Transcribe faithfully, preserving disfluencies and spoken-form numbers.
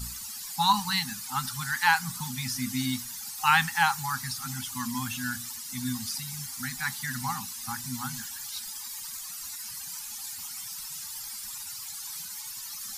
Follow Landon on Twitter at McCoolBCB. I'm at Marcus underscore Mosher, and we will see you right back here tomorrow talking linebackers.